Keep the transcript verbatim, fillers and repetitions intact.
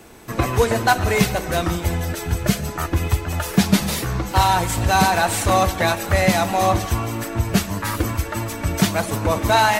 A coisa tá preta pra mim. Arriscar a sorte até a morte, pra suportar